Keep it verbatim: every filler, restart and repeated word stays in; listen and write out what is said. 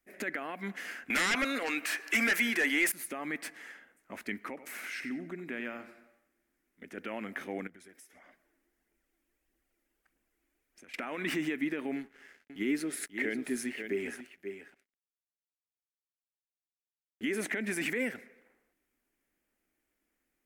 gaben, nahmen und immer wieder Jesus damit auf den Kopf schlugen, der ja mit der Dornenkrone besetzt war. Das Erstaunliche hier wiederum, Jesus, Jesus könnte sich könnte wehren. Sich wehren. Jesus könnte sich wehren.